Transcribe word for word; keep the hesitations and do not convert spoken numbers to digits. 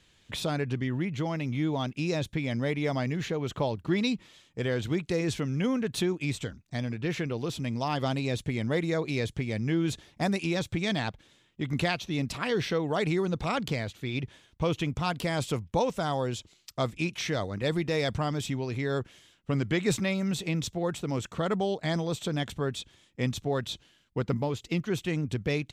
Excited to be rejoining you on E S P N Radio. My new show is called Greeny. It airs weekdays from noon to two Eastern. And in addition to listening live on E S P N Radio, E S P N News, and the E S P N app, you can catch the entire show right here in the podcast feed, posting podcasts of both hours of each show. And every day, I promise you will hear from the biggest names in sports, the most credible analysts and experts in sports, with the most interesting debate